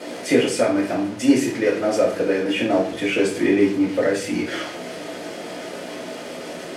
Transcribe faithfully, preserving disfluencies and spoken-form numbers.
те же самые там десять лет назад, когда я начинал путешествие летние по России,